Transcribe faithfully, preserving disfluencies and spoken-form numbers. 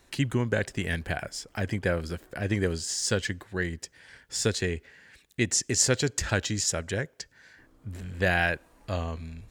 keep going back to the end pass. I think that was a, I think that was such a great, such a, it's, it's such a touchy subject that, um,